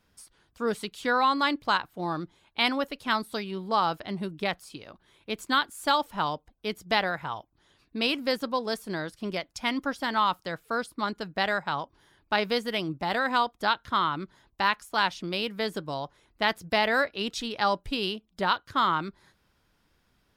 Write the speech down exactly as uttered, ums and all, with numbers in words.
through a secure online platform and with a counselor you love and who gets you. It's not self-help, it's BetterHelp. Made Visible listeners can get ten percent off their first month of BetterHelp by visiting betterhelp.com backslash made visible. That's better, H E L P dot com